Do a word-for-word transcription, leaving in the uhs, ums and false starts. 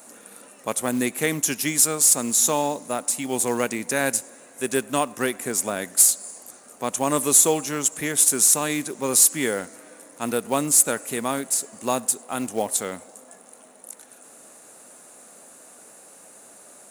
But when they came to Jesus and saw that he was already dead, they did not break his legs. But one of the soldiers pierced his side with a spear, and at once there came out blood and water.